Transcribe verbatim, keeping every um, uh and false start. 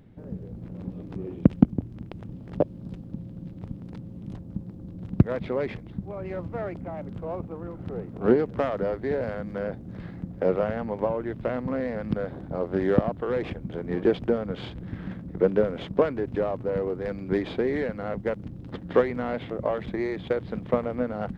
Congratulations. Well, you're very kind to call us a real treat. Real proud of you, and uh, as I am of all your family and uh, of your operations. And you're just doing a, you've been doing a splendid job there with N B C, and I've got three nice R C A sets in front of me, and I